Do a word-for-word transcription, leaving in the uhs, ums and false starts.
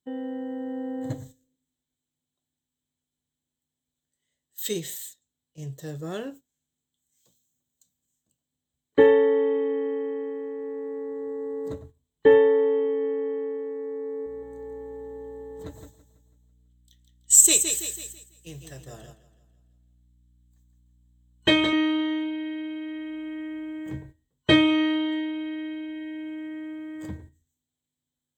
Fifth interval. Sixth interval.